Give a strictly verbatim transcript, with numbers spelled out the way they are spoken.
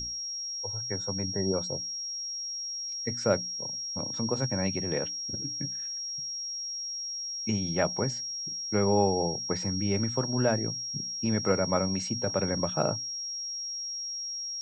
cosas que son bien tediosas. Exacto. No, son cosas que nadie quiere leer. Y ya pues, luego pues envié mi formulario y me programaron mi cita para la embajada.